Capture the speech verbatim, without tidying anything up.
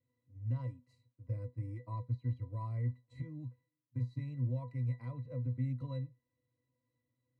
night that the officers arrived to the scene, walking out of the vehicle, and